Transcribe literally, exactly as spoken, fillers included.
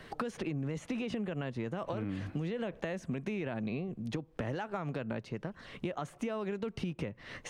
Focused investigation करना चाहिए था। और मुझे लगता है स्मृति ईरानी जो पहला काम करना चाहिए था, ये अस्थिया वगैरह तो ठीक है,